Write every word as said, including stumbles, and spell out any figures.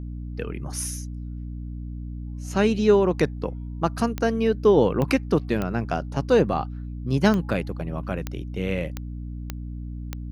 っております。再利用ロケット。まあ、簡単に言うと、ロケットっていうのはなんか、例えばに段階とかに分かれていて、